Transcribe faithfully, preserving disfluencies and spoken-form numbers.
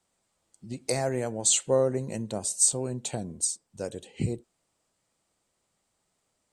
The area was swirling in dust so intense that it hid